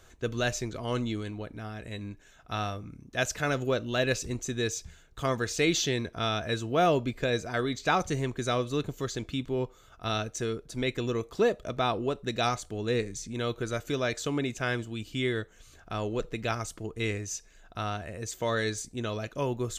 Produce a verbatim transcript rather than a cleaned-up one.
the blessings on you and whatnot. And um, that's kind of what led us into this conversation uh, as well, because I reached out to him because I was looking for some people uh, to, to make a little clip about what the gospel is, you know, because I feel like so many times we hear uh, what the gospel is uh, as far as, you know, like, oh, go